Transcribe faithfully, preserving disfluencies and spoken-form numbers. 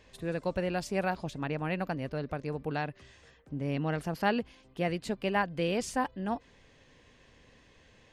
Estudio de COPE de la Sierra, José María Moreno, candidato del Partido Popular de Mora el Zarzal, que ha dicho que la dehesa no